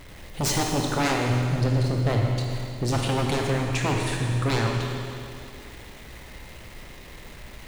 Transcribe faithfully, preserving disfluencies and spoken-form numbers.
His head was grey and a little bent, as if he were gathering truth from the ground.